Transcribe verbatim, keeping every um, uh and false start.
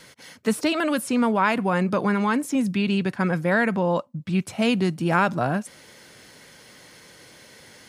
The statement would seem a wide one, but when one sees beauty become a veritable beauté de diable,